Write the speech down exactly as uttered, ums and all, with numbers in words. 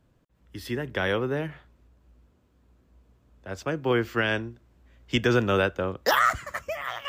You see that guy over there? That's my boyfriend. He doesn't know that though.